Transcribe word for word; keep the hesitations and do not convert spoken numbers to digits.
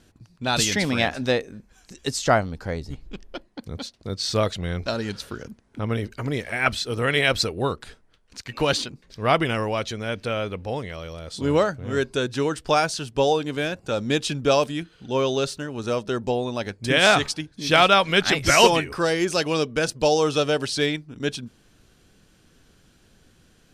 Not Ian's streaming friend. The, it's driving me crazy. That's that sucks, man. Not Ian's friend. How many how many apps are there? Any apps that work? It's a good question. Robbie and I were watching that uh, the bowling alley last night. We were. Yeah. We were at uh, George Plaster's bowling event. Uh, Mitch in Bellevue, loyal listener, was out there bowling like a two sixty. Yeah. Shout just, out Mitch in Bellevue. Going crazy, like one of the best bowlers I've ever seen. Mitch in